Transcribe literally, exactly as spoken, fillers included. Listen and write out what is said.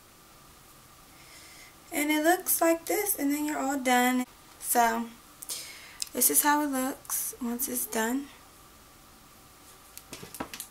And it looks like this, and then you're all done. So this is how it looks once it's done.